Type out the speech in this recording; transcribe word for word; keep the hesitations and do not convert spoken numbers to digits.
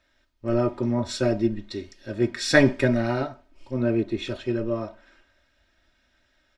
Voilà comment ça a débuté, avec cinq canards qu'on avait été chercher là-bas